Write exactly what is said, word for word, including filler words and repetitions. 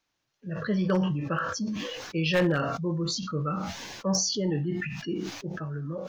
La présidente du parti est Jana Bobošíková, ancienne députée au Parlement